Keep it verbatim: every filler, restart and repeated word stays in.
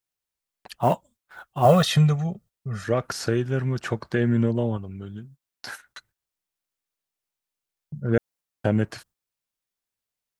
A- Ama şimdi bu rock sayılır mı çok da emin olamadım böyle. Öyle alternatif.